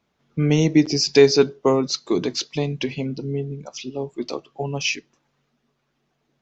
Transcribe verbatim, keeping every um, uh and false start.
Maybe these desert birds could explain to him the meaning of love without ownership.